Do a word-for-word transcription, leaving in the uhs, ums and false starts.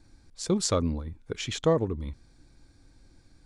so suddenly that she startled me.